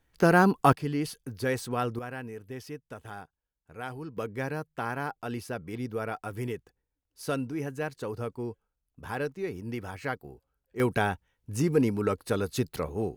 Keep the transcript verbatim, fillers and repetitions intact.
तराम अखिलेश जैसवालद्वारा निर्देशित तथा राहुल बग्गा र तारा अलिसा बेरीद्वारा अभिनीत सन् दुई हजार चौधको भारतीय हिन्दी भाषाको एउटा जीवनीमूलक चलचित्र हो।